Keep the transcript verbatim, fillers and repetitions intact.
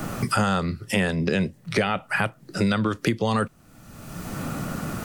um, and and got had a number of people on our